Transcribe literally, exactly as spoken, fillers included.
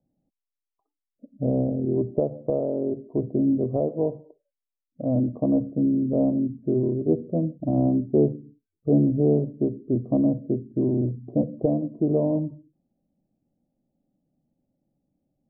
Uh, you would start by putting the five volt and connecting them to this pin, and this pin here should be connected to ten kilo ohms.